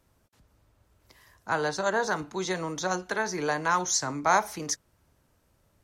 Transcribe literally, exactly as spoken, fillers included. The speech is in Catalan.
Aleshores en pugen uns altres i la nau se'n va fins